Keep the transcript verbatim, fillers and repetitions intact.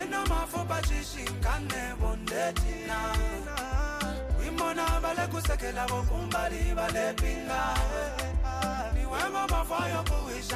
Noma foba chishingane bondetina Wimona bale kusekela bokumbali bale pinga Niwema mafayo kuisha